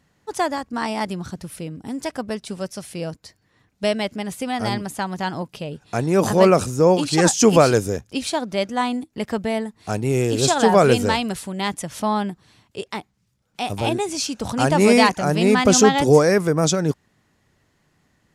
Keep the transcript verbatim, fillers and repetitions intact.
אני רוצה לדעת מה היעד עם החטופים. אני רוצה לקבל תשובות סופיות. באמת, מנסים לנהל מסע ומתן, אוקיי. אני יכול לחזור, כי יש תשובה לזה. אי אפשר דדליין לקבל. אי אפשר להבין מה עם מפוני הצפון. אין איזושהי תוכנית עבודה, אתה מבין מה אני אומרת? אני פשוט רואה, ומה שאני...